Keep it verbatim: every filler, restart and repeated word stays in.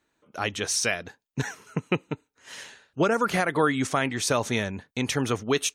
I just said. Whatever category you find yourself in, in terms of which